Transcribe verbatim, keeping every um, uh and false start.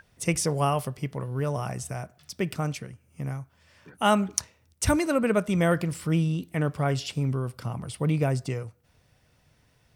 It takes a while for people to realize that. It's a big country, you know. Um, tell me a little bit about the American Free Enterprise Chamber of Commerce. What do you guys do?